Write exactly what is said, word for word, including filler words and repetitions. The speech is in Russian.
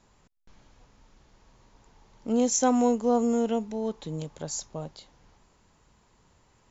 мне самую главную работу не проспать